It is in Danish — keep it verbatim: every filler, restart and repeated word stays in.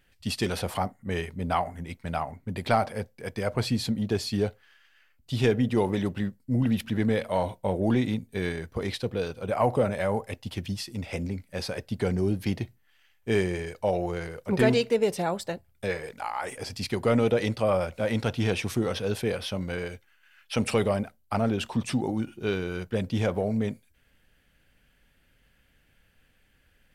de stiller sig frem med, med navn, end ikke med navn. Men det er klart, at, at det er præcis som Ida siger, de her videoer vil jo blive, muligvis blive ved med at, at rulle ind øh, på Ekstrabladet, og det afgørende er jo, at de kan vise en handling, altså at de gør noget ved det. Øh, og, øh, og Men gør det, de ikke det ved at tage afstand? Øh, nej, altså de skal jo gøre noget, der ændrer, der ændrer de her chaufførers adfærd, som, øh, som trykker en anderledes kultur ud øh, blandt de her vognmænd.